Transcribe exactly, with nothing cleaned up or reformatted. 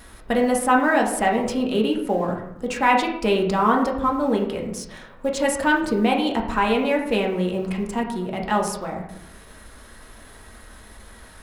But in the summer of seventeen eighty-four, the tragic day dawned upon the Lincolns, which has come to many a pioneer family in Kentucky and elsewhere.